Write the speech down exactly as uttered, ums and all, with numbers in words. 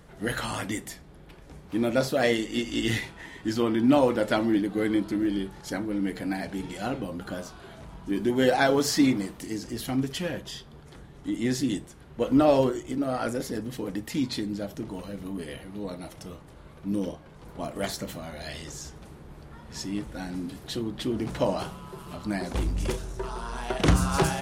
record it. You know, that's why it, it, it's only now that I'm really going into really say I'm going to make an iBiggie album, because the, the way I was seeing it is, is from the church. You, you see it. But now, you know, as I said before, the teachings have to go everywhere. Everyone have to know what Rastafari is. You see it? And through, through the power of Naya Bingi.